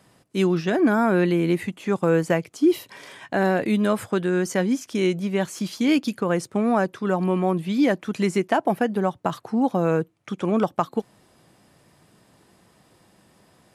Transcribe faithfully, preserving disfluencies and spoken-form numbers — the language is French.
et aux jeunes, hein, les, les futurs actifs, euh, une offre de services qui est diversifiée et qui correspond à tous leurs moments de vie, à toutes les étapes en fait de leur parcours, euh, tout au long de leur parcours.